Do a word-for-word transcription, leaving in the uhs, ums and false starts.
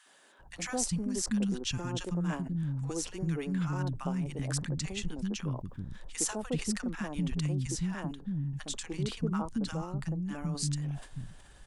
Entrusting Whisker to the charge of a man who was lingering hard by in expectation of the job, he suffered his companion to take his hand and to lead him up the dark and narrow stair.